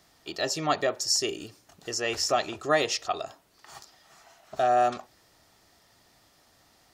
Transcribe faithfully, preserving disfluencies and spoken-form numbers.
it, as you might be able to see, is a slightly greyish colour. Um,